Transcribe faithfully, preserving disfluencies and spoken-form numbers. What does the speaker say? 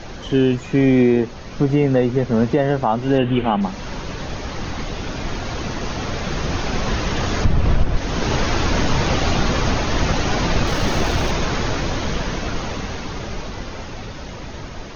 是去附近的一些可能健身房之类的地方吗？